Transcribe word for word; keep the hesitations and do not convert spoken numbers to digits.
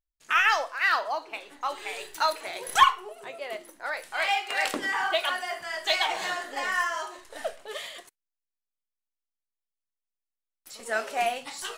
Ow, ow, okay, okay, okay. I get it. All right, all right. Save yourself, right. Take Melissa, take save yourself. She's okay.